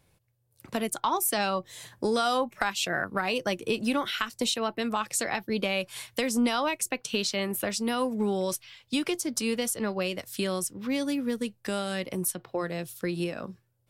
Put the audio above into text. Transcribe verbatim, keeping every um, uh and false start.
But it's also low pressure, right? Like it, you don't have to show up in Voxer every day. There's no expectations. There's no rules. You get to do this in a way that feels really, really good and supportive for you.